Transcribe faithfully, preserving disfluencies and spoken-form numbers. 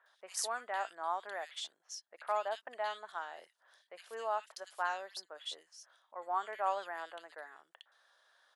They swarmed out in all directions. They crawled up and down the hive. They flew off to the flowers and bushes, or wandered all around on the ground.